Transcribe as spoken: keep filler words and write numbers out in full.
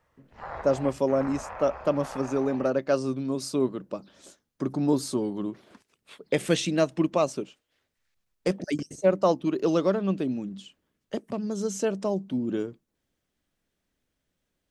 Estás-me a falar nisso, está-me a fazer lembrar a casa do meu sogro, pá. Porque o meu sogro é fascinado por pássaros. É pá, e a certa altura, ele agora não tem muitos. É pá, mas a certa altura,